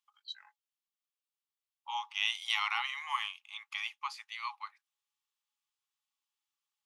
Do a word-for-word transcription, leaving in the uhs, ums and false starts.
Atención. Ok, y ahora mismo, ¿en, en qué dispositivo pues